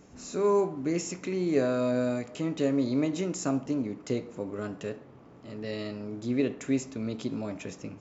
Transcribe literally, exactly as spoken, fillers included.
So basically uh, can you tell me imagine something you take for granted and then give it a twist to make it more interesting